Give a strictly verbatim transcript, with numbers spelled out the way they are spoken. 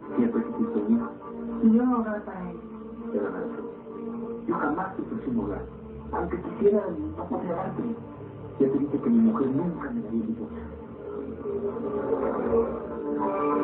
Siempre quisiste un hijo. Y yo ahogar para él. Pero no, yo jamás te puse un hogar. Aunque quisiera, no podría darte. Ya te dije que mi mujer nunca me daría divorcio.